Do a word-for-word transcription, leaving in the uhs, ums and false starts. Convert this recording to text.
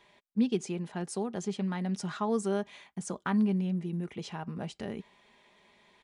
Mir geht's jedenfalls so, dass ich in meinem Zuhause es so angenehm wie möglich haben möchte.